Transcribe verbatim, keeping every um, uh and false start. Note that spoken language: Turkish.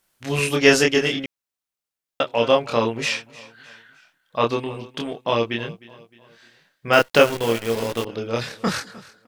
buzlu gezegene iniyor. Adam kalmış. Adını unuttum abinin. Matt Damon oynuyor o adamı da galiba.